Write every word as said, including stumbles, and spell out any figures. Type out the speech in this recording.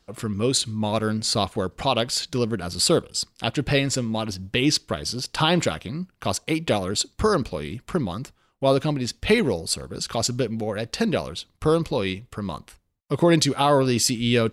for most modern software products delivered as a service. After paying some modest base prices, time tracking costs eight dollars per employee per month, while the company's payroll service costs a bit more at ten dollars per employee per month. According to hourly C E O